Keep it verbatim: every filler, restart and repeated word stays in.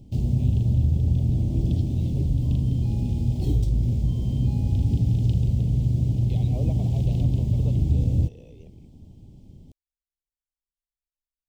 يعني هقول لك على حاجه، انا بفضل يعني